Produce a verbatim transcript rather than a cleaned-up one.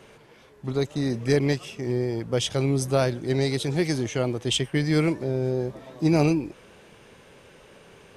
Buradaki dernek başkanımız dahil emeğe geçen herkese şu anda teşekkür ediyorum. İnanın